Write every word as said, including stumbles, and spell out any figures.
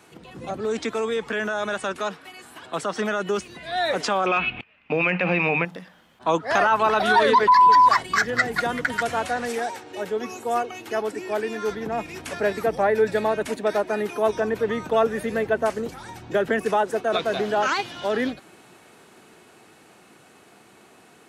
आप लोग चेक करोगे, ये फ्रेंड है मेरा सर्कल और सबसे मेरा दोस्त अच्छा वाला मोमेंट है भाई, मोमेंट है। और खराब वाला भी वही पे। मुझे ना एग्जाम में कुछ बताता नहीं है, और जो भी कॉल क्या बोलते कॉलेज में जो भी ना प्रैक्टिकल फाइल उल जमा होता कुछ बताता नहीं। कॉल करने पे भी कॉल रिसीव नहीं करता, अपनी गर्लफ्रेंड से बात करता रहता दिन रात। और इन